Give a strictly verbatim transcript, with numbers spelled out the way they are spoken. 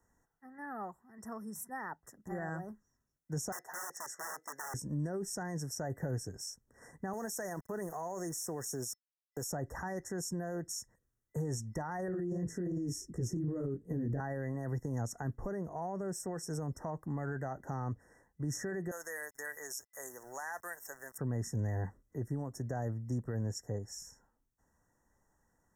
I know, until he snapped, apparently. Yeah. The psychiatrist wrote that there's no signs of psychosis. Now, I want to say I'm putting all these sources, the psychiatrist notes, his diary entries, because he wrote in a diary and everything else. I'm putting all those sources on talk murder dot com. Be sure to go there. There is a labyrinth of information there if you want to dive deeper in this case.